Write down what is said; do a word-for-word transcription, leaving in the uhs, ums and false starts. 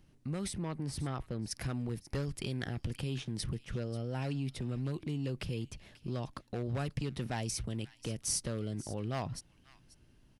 Most modern smartphones come with built-in applications which will allow you to remotely locate, lock or wipe your device when it gets stolen or lost.